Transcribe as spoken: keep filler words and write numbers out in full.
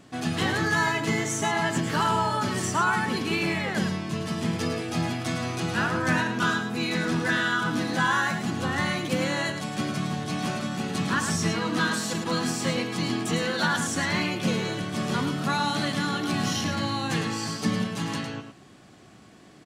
And like this as a cold, it's hard to hear. I wrap my fear around me like a blanket. I sailed my ship of safety till I sank it. I'm crawling on your shores.